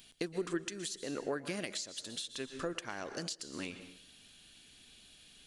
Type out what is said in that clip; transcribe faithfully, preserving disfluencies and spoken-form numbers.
It would reduce an organic substance to protyle instantly.